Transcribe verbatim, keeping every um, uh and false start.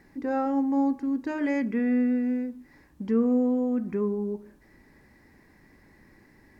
dormons toutes les deux, dodo.